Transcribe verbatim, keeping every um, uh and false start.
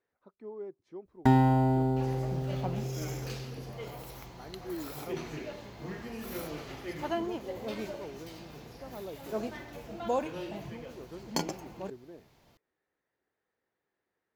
학교의 지원 프로그램 사장님 여기 여기 머리 네. 머리 때문에